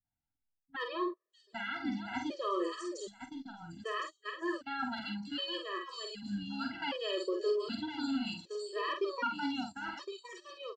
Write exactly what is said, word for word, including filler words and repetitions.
Mà nhá, giá thì giá đi rồi, giá thì giá đi rồi. Giá, giá rất là cao mà nhiều khi là mà nhiều người muốn cái tay nghề của từng người trong tư này. Giá thì cao bao nhiêu, giá thì cao bao nhiêu.